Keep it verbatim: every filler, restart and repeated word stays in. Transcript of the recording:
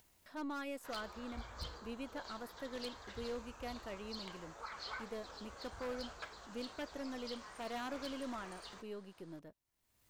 ദൃഢമായ സ്വാധീനം വിവിധ അവസ്ഥകളിൽ ഉപയോഗിക്കാൻ കഴിയുമെങ്കിലും ഇത് മിക്കപ്പോഴും വിൽപത്രങ്ങളിലും കരാറുകളിലുമാണ് ഉപയോഗിക്കുന്നത്.